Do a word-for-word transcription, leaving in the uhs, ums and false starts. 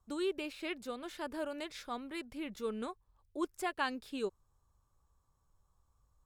দুই দেশের জনসাধারণের সমৃদ্ধির জন্য উচ্চাকাঙ্ক্ষীও।